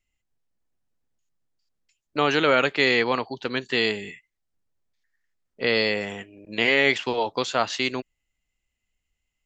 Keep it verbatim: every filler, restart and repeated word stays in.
No, yo la verdad que, bueno, justamente eh, en Xbox o cosas así,